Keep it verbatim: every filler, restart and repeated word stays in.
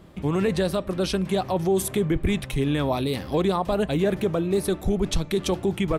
उन्होंने जैसा प्रदर्शन किया अब वो उसके विपरीत खेलने वाले हैं और यहाँ पर अय्यर के बल्ले से खूब छक्के चौकों की